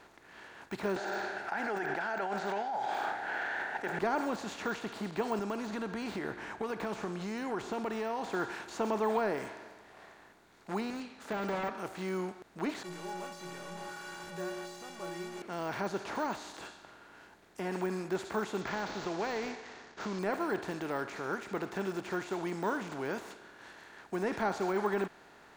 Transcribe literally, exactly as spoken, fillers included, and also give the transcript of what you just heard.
Because I know that God owns it all. If God wants this church to keep going, the money's going to be here, whether it comes from you or somebody else or some other way. We found out a few weeks ago, months ago, that somebody uh, has a trust. And when this person passes away, who never attended our church, but attended the church that we merged with, when they pass away, we're going to